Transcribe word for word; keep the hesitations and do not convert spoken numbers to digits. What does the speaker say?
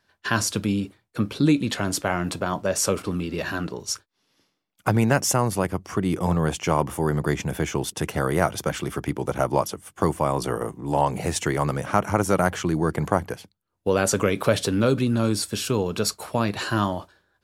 has to be completely transparent about their social media handles. I mean, that sounds like a pretty onerous job for immigration officials to carry out, especially for people that have lots of profiles or a long history on them. How, how does that actually work in practice? Well, that's a great question. Nobody knows for sure just quite how